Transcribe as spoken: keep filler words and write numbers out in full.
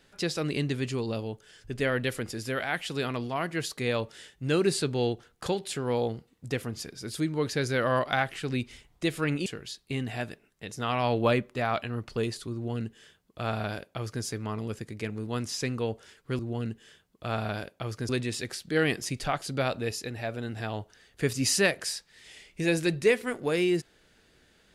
just on the individual level that there are differences. There are actually, on a larger scale, noticeable cultural differences. As Swedenborg says, there are actually differing natures in heaven. It's not all wiped out and replaced with one, uh, I was going to say monolithic again, with one single, really one, uh, I was going to say religious experience. He talks about this in Heaven and Hell fifty-six. He says, the different ways